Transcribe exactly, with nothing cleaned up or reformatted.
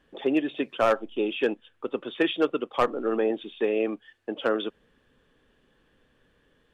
Continue to seek clarification, but the position of the department remains the same in terms of